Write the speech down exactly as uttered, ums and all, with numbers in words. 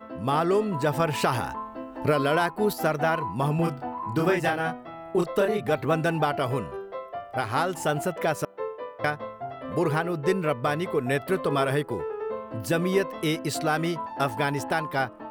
मालोम जफर शाह र लडाकु सरदार महमुद दुवैजना उत्तरी गठबन्धनबाट हुन् र हाल संसदका सदस्य बुर्हानुद्दिन रब्बानीको नेतृत्वमा रहेको जमियत ए इस्लामी अफगानिस्तानका